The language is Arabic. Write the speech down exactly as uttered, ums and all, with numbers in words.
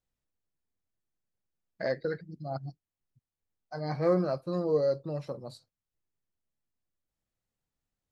آه، كده كده انا أنا اهلاوي من ألفين واتناشر مثلا.